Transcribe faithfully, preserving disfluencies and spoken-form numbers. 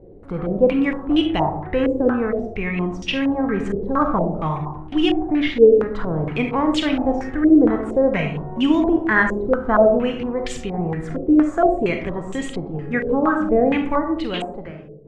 interested in getting your feedback based on your experience during your recent telephone call. We appreciate your time in answering this three-minute survey. You will be asked to evaluate your experience with the associate that assisted you. Your call is very important to us today.